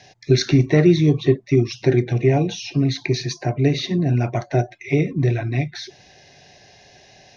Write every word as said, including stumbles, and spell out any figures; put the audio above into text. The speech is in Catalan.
Els criteris i objectius territorials són els que s'estableixen en l'apartat E de l'annex u.